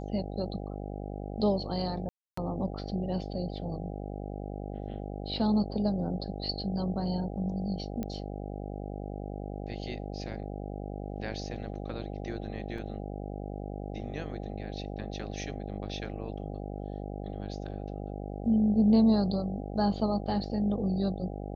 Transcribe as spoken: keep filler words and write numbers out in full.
yapıyorduk. Doz ayarlı falan. O kısım biraz sayısal ama. Şu an hatırlamıyorum tabii, üstünden bayağı zaman geçtiği için. Peki sen derslerine bu kadar gidiyordun, ediyordun. Dinliyor muydun gerçekten? Çalışıyor muydun? Başarılı oldun mu üniversite hayatında? Hmm, Dinlemiyordum. Ben sabah derslerinde uyuyordum.